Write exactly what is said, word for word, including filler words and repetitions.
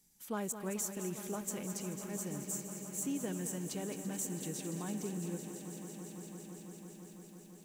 Flies gracefully flutter into your presence. See them as angelic messengers reminding you of